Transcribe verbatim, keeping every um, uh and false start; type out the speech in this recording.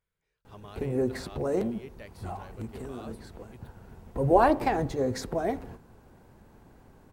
Can you explain? No, you cannot explain. But why can't you explain?